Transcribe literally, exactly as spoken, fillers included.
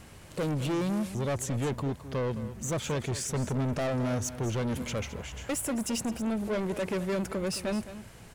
Ten dzień z racji wieku to zawsze jakieś sentymentalne spojrzenie w przeszłość. Jest to gdzieś na pewno w głębi takie wyjątkowe święto.